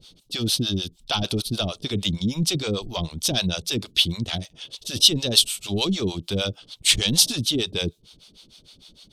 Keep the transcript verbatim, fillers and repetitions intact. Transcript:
就是大家都知道，这个领英这个网站呢，这个平台是现在所有的全世界的